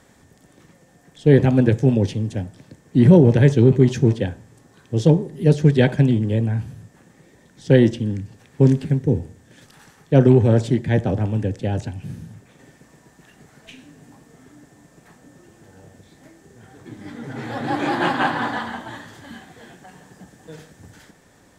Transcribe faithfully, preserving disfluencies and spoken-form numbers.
所以他们的父母亲讲，以后我的孩子会不会出家？我说要出家看因缘啊。所以请婚캠프要如何去开导他们的家长？